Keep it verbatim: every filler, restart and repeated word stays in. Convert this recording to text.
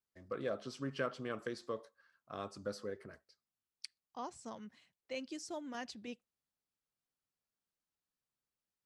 But yeah, just reach out to me on Facebook. Uh, it's the best way to connect. Awesome. Thank you so much, Vic.